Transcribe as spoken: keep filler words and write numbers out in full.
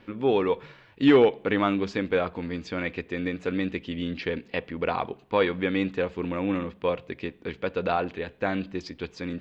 il volo. Io rimango sempre della convinzione che tendenzialmente chi vince è più bravo. Poi ovviamente la Formula uno è uno sport che rispetto ad altri ha tante situazioni